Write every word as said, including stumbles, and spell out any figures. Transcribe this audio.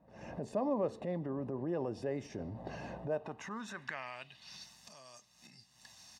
And some of us came to the realization that the truths of God uh,